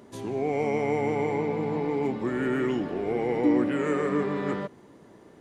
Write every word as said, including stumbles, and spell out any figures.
Все былое